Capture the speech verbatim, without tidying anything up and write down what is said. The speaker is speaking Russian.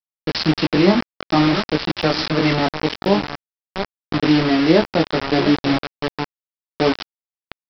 в сентябре, потому что сейчас время отпусков, время лета, когда люди больше